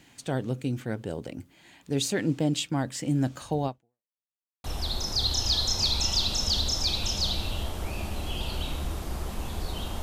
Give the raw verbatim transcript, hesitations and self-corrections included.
start looking for a building. There's certain benchmarks in the co-op.